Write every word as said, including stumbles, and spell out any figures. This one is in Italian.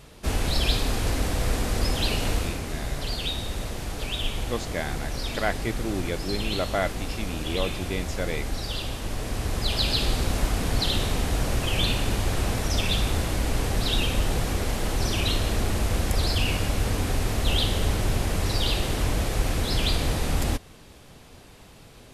Toscana, crack Etruria, duemila parti civili, oggi udienza Reg.